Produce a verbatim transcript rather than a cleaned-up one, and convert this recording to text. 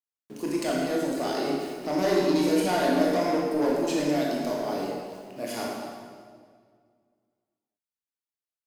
พฤติกรรมที่น่าสงสัยทำให้รีเซพชันไม่ต้องรบกวนผู้ใช้งานอีกต่อไปนะครับ